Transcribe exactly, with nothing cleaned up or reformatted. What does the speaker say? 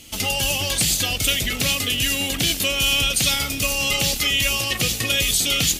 I'll take you around the universe and all the other places.